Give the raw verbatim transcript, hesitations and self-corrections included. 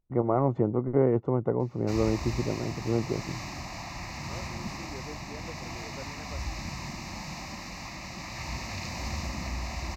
Que, mano, siento que esto me está consumiendo a mí físicamente, ¿sí me entiendes? No, sí, sí, yo te entiendo porque yo también he pasado.